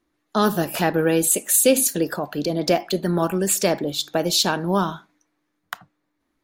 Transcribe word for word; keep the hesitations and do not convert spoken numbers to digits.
Other cabarets successfsually copied and adapted the model established by the Chat Noir.